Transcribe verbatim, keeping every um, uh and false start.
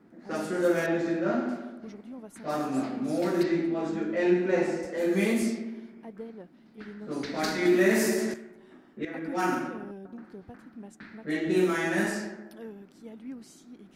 Substitute the values in the formula. Mode is equals to L plus L means so forty plus F one. twenty minus